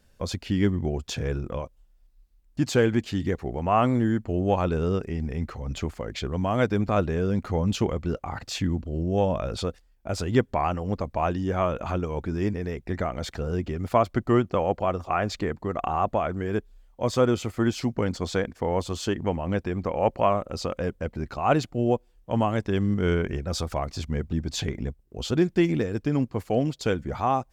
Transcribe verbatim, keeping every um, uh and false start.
og så kigger vi på vores tal, og de tal, vi kigger på, hvor mange nye brugere har lavet en, en konto, for eksempel. Hvor mange af dem, der har lavet en konto, er blevet aktive brugere, altså, altså ikke bare nogen, der bare lige har, har logget ind en enkelt gang og skrevet igen, men faktisk begyndt at oprette et regnskab, begyndt at arbejde med det. Og så er det jo selvfølgelig super interessant for os at se, hvor mange af dem, der opretter, altså er, er blevet gratis brugere, og mange af dem øh, ender så faktisk med at blive betalende brugere. Så det er en del af det. Det er nogle performance-tal, vi har,